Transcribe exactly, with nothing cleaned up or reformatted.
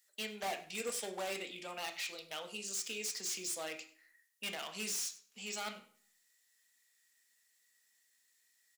in that beautiful way that you don't actually know he's a skis, because he's like, you know, he's he's on